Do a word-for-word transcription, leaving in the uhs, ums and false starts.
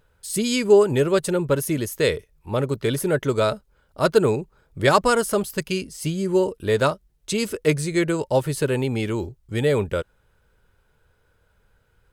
CEO నిర్వచనం పరిశీలిస్తే మనకు తెలిసినట్లుగా, అతను వ్యాపార సంస్థకి సిఈఓ లేదా చీఫ్ ఎగ్జిక్యూటివ్ ఆఫీసర్ అని మీరు వినే ఉంటారు.